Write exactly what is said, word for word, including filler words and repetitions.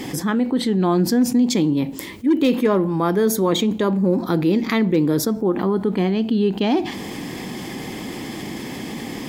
हमें कुछ नॉनसेंस नहीं चाहिए। You take your mother's washing tub home again and bring us a pot. अब वो तो कह रहे हैं कि ये क्या है,